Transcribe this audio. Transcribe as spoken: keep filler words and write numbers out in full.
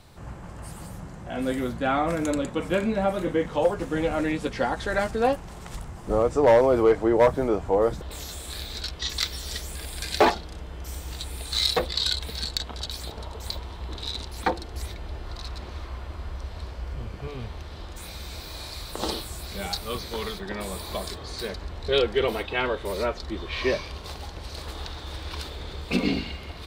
And like it was down, and then like, but didn't it have like a big culvert to bring it underneath the tracks right after that? No, it's a long ways away. We walked into the forest. Mm-hmm. Yeah, those photos are gonna look fucking sick. They look good on my camera photo. That's a piece of shit.